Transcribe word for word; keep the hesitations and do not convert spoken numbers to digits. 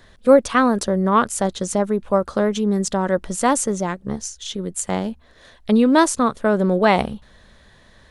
"Your talents are not such as every poor clergyman's daughter possesses, Agnes," she would say, "and you must not throw them away."